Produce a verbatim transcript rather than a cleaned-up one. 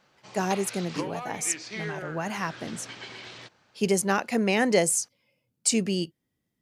God is going to be with us no matter what happens. He does not command us to be